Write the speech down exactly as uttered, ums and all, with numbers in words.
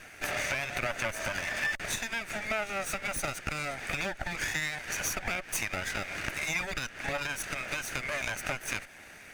pentru această lege. Cine fumează să găsească locul și să se mai abțină așa. E urât, mai ales când vezi femeile în stație